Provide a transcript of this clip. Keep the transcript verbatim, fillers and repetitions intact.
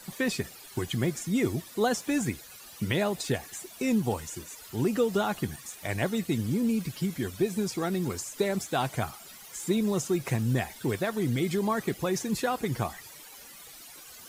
efficient, which makes you less busy. Mail checks, invoices, legal documents, and everything you need to keep your business running with Stamps dot com. Seamlessly connect with every major marketplace and shopping cart.